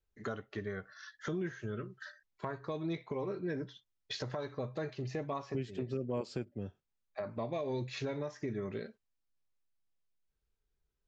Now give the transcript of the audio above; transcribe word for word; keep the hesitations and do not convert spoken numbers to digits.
garip geliyor. Şunu düşünüyorum. Fight Club'ın ilk kuralı nedir? İşte Fight Club'tan kimseye bahsetmeyeceksin. Hiç kimseye bahsetme. Yani baba o kişiler nasıl geliyor oraya?